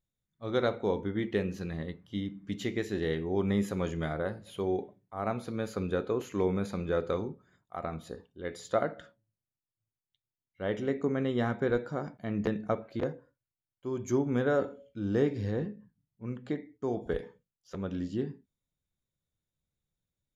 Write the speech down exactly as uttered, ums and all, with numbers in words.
अगर आपको अभी भी टेंशन है कि पीछे कैसे जाए, वो नहीं समझ में आ रहा है, सो आराम से मैं समझाता हूँ, स्लो में समझाता हूँ, आराम से। Let's start. राइट लेग को मैंने यहाँ पे रखा एंड देन अप किया, तो जो मेरा लेग है उनके टो पे समझ लीजिए